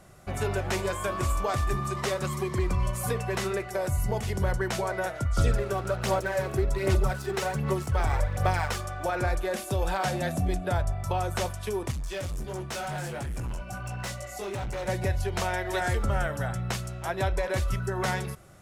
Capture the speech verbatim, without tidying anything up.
Till the mayor and the SWAT them together, swimming, sipping liquor, smoking marijuana, chilling on the corner every day, watching life goes by, by. While I get so high, I spit that bars of truth, gems no die. So y'all better get your mind right, get your mind right, and y'all better keep your rhymes.